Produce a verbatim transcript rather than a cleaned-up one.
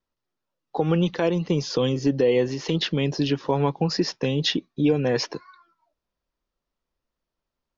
Comunicar intenções, ideias e sentimentos de forma consistente e honesta.